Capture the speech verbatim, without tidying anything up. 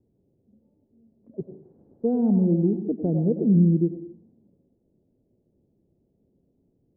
Самый лучший помет в мире.